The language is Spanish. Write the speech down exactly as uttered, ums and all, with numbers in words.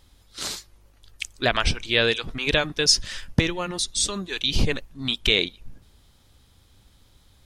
La mayoría de los migrantes peruanos son de origen Nikkei.